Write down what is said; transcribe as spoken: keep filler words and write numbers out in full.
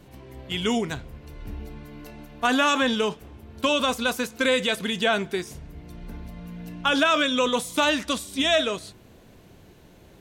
y luna. Alábenlo todas las estrellas brillantes. Alábenlo los altos cielos.